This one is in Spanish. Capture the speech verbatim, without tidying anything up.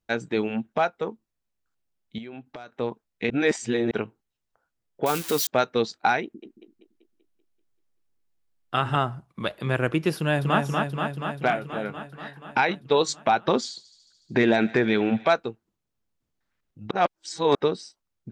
de un pato y un pato en el centro. ¿Cuántos patos hay? Ajá. ¿Me, me repites una vez más? Más, más, más, Claro, claro. Hay dos patos delante de un pato. Dos patos